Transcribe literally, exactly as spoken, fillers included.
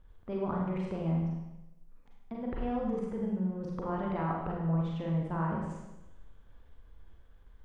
They will understand. And the pale disk of the moon was blotted out by the moisture in his eyes.